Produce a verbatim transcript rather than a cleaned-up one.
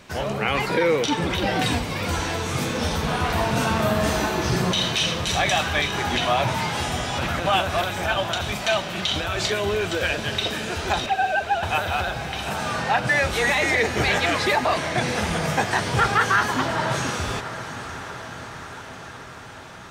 Round two. I got faith in you, bud. Come on, let me help, let me help. Now he's gonna lose it. I did it for you. Guys are making a joke.